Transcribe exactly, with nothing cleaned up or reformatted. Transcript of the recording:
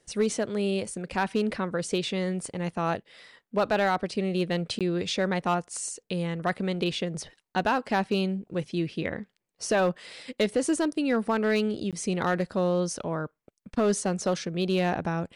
recently, some caffeine conversations, and I thought, what better opportunity than to share my thoughts and recommendations about caffeine with you here. So if this is something you're wondering, you've seen articles or posts on social media about